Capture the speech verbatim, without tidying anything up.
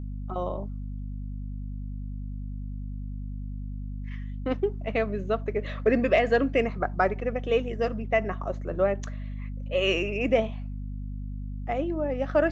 آه. أيوه بالضبط كده، وبعدين بيبقى هزارهم تنح بقى، بعد كده بتلاقي الهزار بيتنّح أصلًا، اللي هو آآ إيه ده؟ أيوه، يا خرا